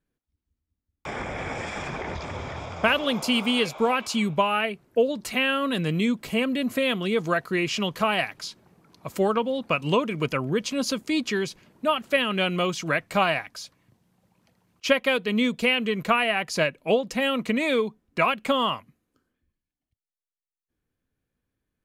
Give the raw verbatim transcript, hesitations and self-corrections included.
Paddling T V is brought to you by Old Town and the new Camden family of recreational kayaks. Affordable, but loaded with a richness of features not found on most rec kayaks. Check out the new Camden kayaks at old town canoe dot com.